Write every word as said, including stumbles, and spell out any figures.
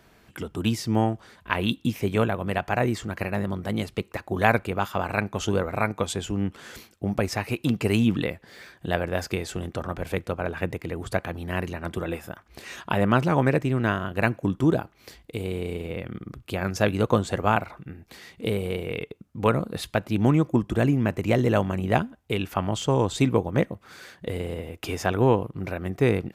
cicloturismo. Ahí hice yo la Gomera Paradis, una carrera de montaña espectacular que baja barrancos, sube barrancos, es un, un paisaje increíble. La verdad es que es un entorno perfecto para la gente que le gusta caminar y la naturaleza. Además, La Gomera tiene una gran cultura eh, que han sabido conservar. Eh, bueno, es patrimonio cultural inmaterial de la humanidad, el famoso Silbo Gomero, eh, que es algo realmente